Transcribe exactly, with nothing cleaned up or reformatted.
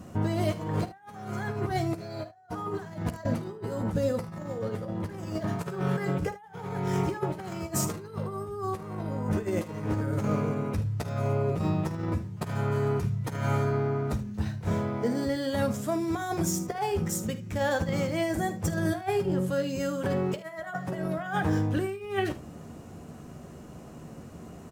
Mistakes, because it isn't too late for you to get up and run. Please